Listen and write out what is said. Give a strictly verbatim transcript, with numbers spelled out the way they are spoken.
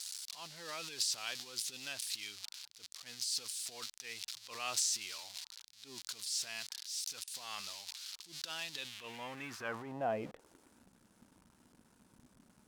On her other side was the nephew, the Prince of Forte Braccio, Duke of San Stefano, who dined at Bologna's every night.